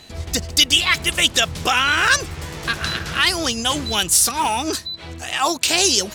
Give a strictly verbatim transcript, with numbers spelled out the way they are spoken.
D- to deactivate the bomb? I-, I only know one song. Okay,